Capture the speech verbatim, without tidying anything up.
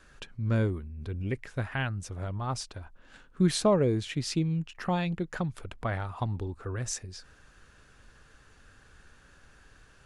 moaned and licked the hands of her master, whose sorrows she seemed trying to comfort by her humble caresses.